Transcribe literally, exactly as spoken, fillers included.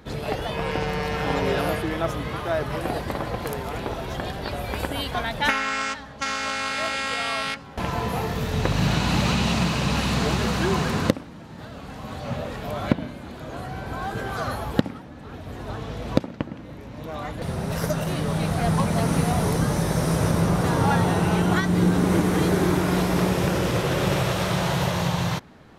Una puntita de puente. Sí, con la cara.